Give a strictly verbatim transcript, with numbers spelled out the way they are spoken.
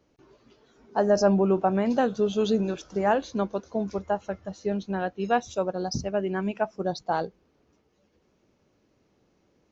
El desenvolupament dels usos industrials no pot comportar afectacions negatives sobre la seva dinàmica forestal.